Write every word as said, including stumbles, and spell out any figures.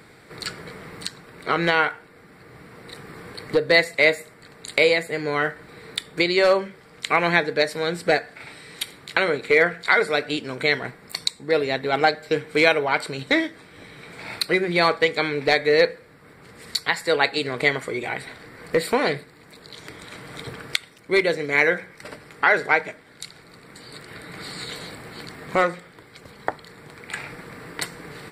I'm not the best A S M R video. I don't have the best ones, but I don't really care. I just like eating on camera. Really, I do. I like to, for y'all to watch me. Even if y'all think I'm that good, I still like eating on camera for you guys. It's fun. Really doesn't matter. I just like it. Huh?